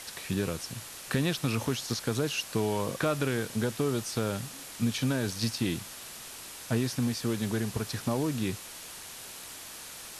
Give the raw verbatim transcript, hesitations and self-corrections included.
Федерации. Конечно же, хочется сказать, что кадры готовятся, начиная с детей. А если мы сегодня говорим про технологии,